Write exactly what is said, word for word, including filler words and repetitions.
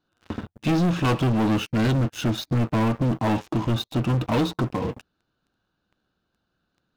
Diese Flotte wurde schnell mit Schiffsneubauten aufgerüstet und ausgebaut.